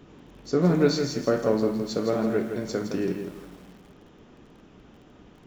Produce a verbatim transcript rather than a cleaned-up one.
seven hundred sixty five thousand seven hundred and seventy eight